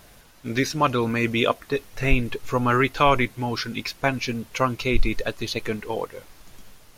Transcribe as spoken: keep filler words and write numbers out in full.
This model may be obtained from a retarded motion expansion truncated at the second order.